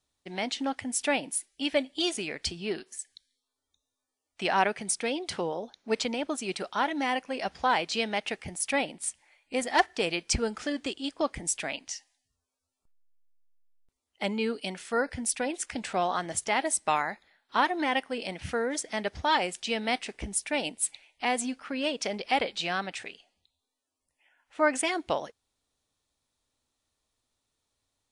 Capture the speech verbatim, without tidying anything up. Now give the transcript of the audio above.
dimensional constraints even easier to use. The Auto Constrain tool, which enables you to automatically apply geometric constraints, is updated to include the equal constraint. A new Infer Constraints control on the status bar automatically infers and applies geometric constraints as you create and edit geometry. For example,